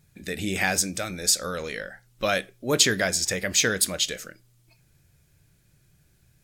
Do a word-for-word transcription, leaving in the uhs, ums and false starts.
that he hasn't done this earlier. But what's your guys' take? I'm sure it's much different.